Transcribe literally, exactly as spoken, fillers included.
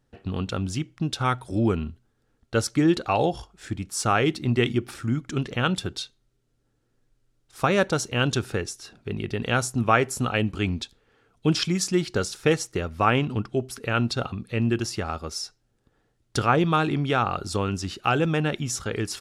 und am siebten Tag ruhen. Das gilt auch für die Zeit, in der ihr pflügt und erntet. Feiert das Erntefest, wenn ihr den ersten Weizen einbringt, und schließlich das Fest der Wein- und Obsternte am Ende des Jahres. Dreimal im Jahr sollen sich alle Männer Israels